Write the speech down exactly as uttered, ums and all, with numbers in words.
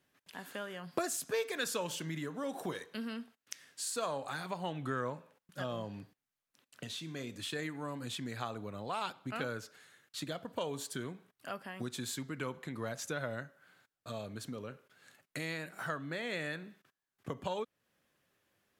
I feel you. But speaking of social media, real quick. Mm-hmm. So I have a homegirl, um, and she made the Shade Room and she made Hollywood Unlocked because oh. she got proposed to. Okay. Which is super dope. Congrats to her, uh, Miss Miller. And her man proposed.